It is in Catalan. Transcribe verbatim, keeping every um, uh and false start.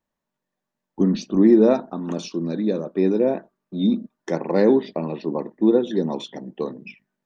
Construïda amb maçoneria de pedra i carreus en les obertures i en els cantons.